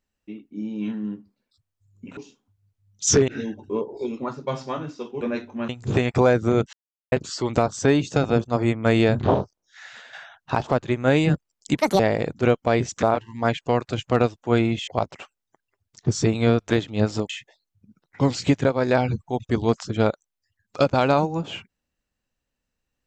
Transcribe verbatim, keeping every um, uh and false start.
e, e sim. Ele começa para a semana, esse acordo, quando é que começa? Sim, aquilo é de, é de segunda à sexta, das nove e meia às quatro e meia, e é, dura para aí estar mais portas para depois quatro. Assim, eu, três meses eu consegui trabalhar com pilotos já a dar aulas